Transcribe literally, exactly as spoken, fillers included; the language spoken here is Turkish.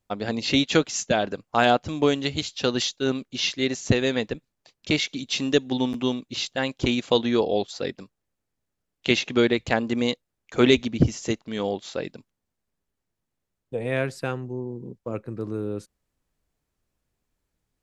Abi hani şeyi çok isterdim. Hayatım boyunca hiç çalıştığım işleri sevemedim. Keşke içinde bulunduğum işten keyif alıyor olsaydım. Keşke böyle kendimi köle gibi hissetmiyor olsaydım. Eğer sen bu farkındalığı